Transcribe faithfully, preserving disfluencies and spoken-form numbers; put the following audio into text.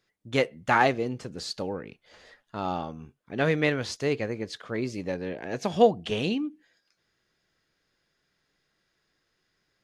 get dive into the story. Um, I know he made a mistake. I think it's crazy that it's a whole game.